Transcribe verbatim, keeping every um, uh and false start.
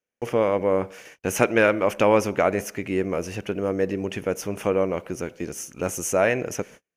aber das hat mir auf Dauer so gar nichts gegeben. Also ich habe dann immer mehr die Motivation verloren und auch gesagt, nee, das lass es sein. Es hat